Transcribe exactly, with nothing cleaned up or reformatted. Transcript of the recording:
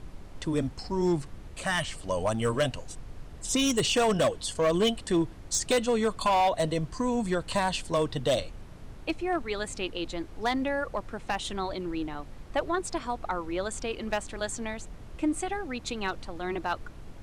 to improve cash flow on your rentals. See the show notes for a link to schedule your call and improve your cash flow today. If you're a real estate agent, lender, or professional in Reno that wants to help our real estate investor listeners, consider reaching out to learn about